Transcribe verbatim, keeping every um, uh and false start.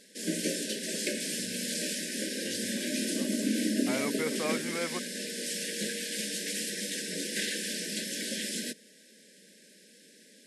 Aí o pessoal de novo.